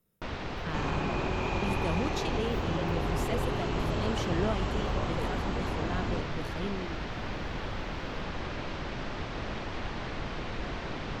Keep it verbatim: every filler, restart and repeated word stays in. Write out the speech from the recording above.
ההזדהות שלי היא מבוססת על דברים שלא הייתי בכך יכולה בחיים